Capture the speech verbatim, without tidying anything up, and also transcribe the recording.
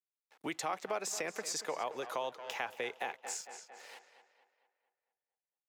We talked about a San Francisco outlet called Cafe X.